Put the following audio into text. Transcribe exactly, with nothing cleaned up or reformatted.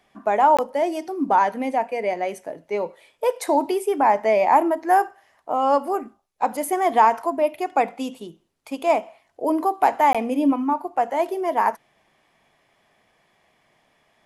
बड़ा होता है ये तुम बाद में जाके रियलाइज करते हो। एक छोटी सी बात है यार, मतलब अ, वो अब जैसे मैं रात को बैठ के पढ़ती थी, ठीक है, उनको पता है, मेरी मम्मा को पता है कि मैं रात